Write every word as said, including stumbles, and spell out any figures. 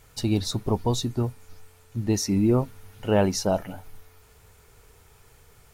seguir su propósito, decidió realizarla.